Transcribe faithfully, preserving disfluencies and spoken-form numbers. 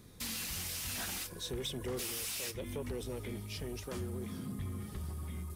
So there's some dirt in there, so that filter has not been changed regularly.